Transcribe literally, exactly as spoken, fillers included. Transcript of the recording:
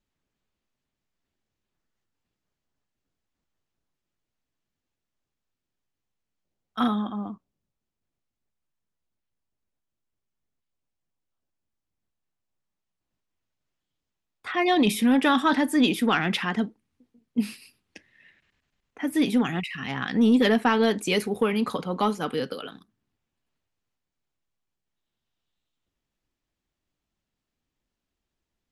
嗯嗯。他要你学生账号，他自己去网上查，他他自己去网上查呀，你给他发个截图，或者你口头告诉他不就得了吗？